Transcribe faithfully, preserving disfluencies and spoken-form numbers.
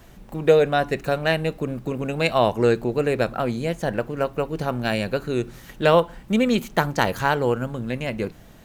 กูเดินมาเสร็จครั้งแรกเนี่ยคุณคุณคุณนึกไม่ออกเลยกูก็เลยแบบเอาอย่างเงี้ยสัตว์แล้วกูแล้วแล้วกูทำไงอ่ะก็คือแล้วนี่ไม่มีตังค์จ่ายค่ารถนะมึงแล้วเนี่ยเดี๋ยว